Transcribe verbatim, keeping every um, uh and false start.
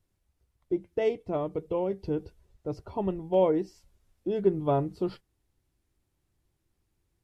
Big Data bedeutet, dass Common Voice irgendwann zur